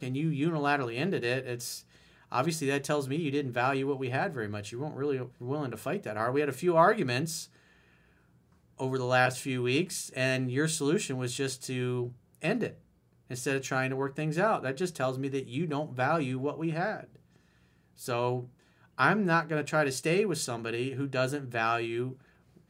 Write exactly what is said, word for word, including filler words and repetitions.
and you unilaterally ended it, it's obviously that tells me you didn't value what we had very much. You weren't really willing to fight that hard. We had a few arguments over the last few weeks, and your solution was just to end it instead of trying to work things out. That just tells me that you don't value what we had. So I'm not going to try to stay with somebody who doesn't value